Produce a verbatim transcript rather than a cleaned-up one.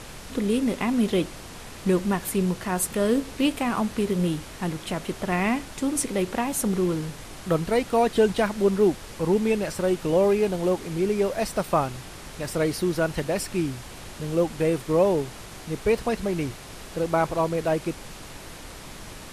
ตุลีในอเมริกลูกมาร์ซิม มูคาสเกอร์รีกาอมปีรนีอาลูกจับจิตราชุ่มสิกได้ปลายสมรูลดนตรีก็เชิงจับบุญรูปรูเมียนเนสไรกลอเรียนังโลกเอมิลิโอเอสตาฟานเนสไรซูซานเทเดสกีนังโลกเดฟโกรในเป้ทำไมทำไมนี่เติร์บาปรอเมดายกิ